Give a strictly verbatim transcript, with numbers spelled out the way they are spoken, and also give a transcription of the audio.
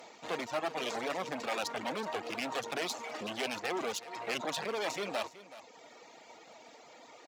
autorizada por el Gobierno Central hasta el momento, quinientos tres millones de euros. El consejero de Hacienda